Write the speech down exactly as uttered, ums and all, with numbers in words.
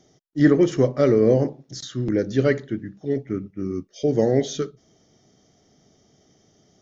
Il reçoit alors, sous la directe du comte de Provence,